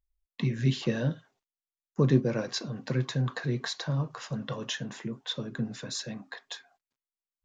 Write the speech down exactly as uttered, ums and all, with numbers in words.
Die "Wicher" wurde bereits am dritten Kriegstag von deutschen Flugzeugen versenkt.